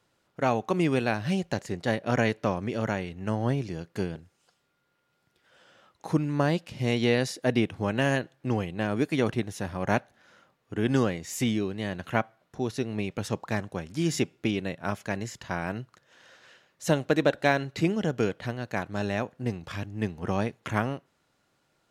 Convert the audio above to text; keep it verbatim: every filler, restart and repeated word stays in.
เราก็มีเวลาให้ตัดสินใจอะไรต่อมีอะไรน้อยเหลือเกินคุณไมค์เฮเยสอดีตหัวหน้าหน่วยนาวิกโยธินสหรัฐหรือหน่วยซีลเนี่ยนะครับผู้ซึ่งมีประสบการณ์กว่ายี่สิบปีในอัฟกานิสถานสั่งปฏิบัติการทิ้งระเบิดทางอากาศมาแล้ว หนึ่งพันหนึ่งร้อย ครั้ง